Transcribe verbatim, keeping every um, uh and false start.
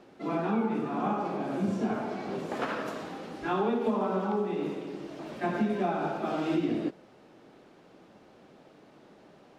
wanaume hawako kabisa, na uwepo wa wanaume katika familia